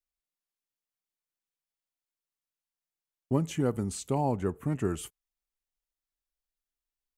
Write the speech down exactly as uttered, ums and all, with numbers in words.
Once you have installed your printers,